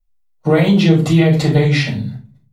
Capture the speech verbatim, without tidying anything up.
Range of deactivation.